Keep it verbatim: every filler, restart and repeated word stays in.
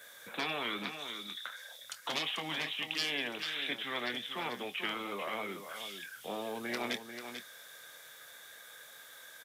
Non, euh, comment je peux vous expliquer? C'est toujours la même histoire, donc euh, voilà, on est, on est, on est